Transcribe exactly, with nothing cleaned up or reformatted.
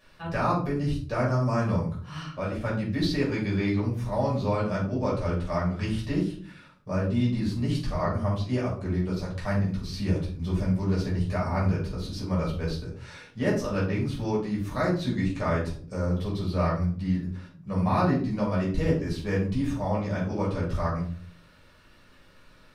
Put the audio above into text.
Da bin ich deiner Meinung, Ah. weil ich fand die bisherige Regelung, Frauen sollen ein Oberteil tragen, richtig, weil die, die es nicht tragen, haben es eh abgelehnt, das hat keinen interessiert. Insofern wurde das ja nicht geahndet, das ist immer das Beste. Jetzt allerdings, wo die Freizügigkeit äh, sozusagen die, normale, die Normalität ist, werden die Frauen, die ein Oberteil tragen,